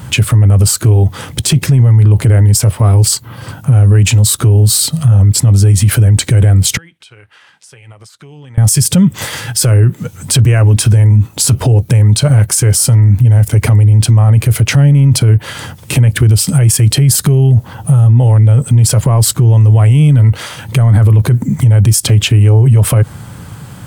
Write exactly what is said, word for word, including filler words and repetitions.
from another school, particularly when we look at our New South Wales uh, regional schools. Um, it's not as easy for them to go down the street to see another school in our system. So to be able to then support them to access, and, you know, if they're coming into Manuka for training, to connect with an A C T school um, or a New South Wales school on the way in and go and have a look at, you know, this teacher, your, your focus.